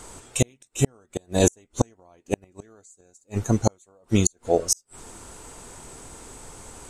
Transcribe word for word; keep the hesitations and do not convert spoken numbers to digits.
Kate Kerrigan is a playwright and a lyricist and composer of musicals.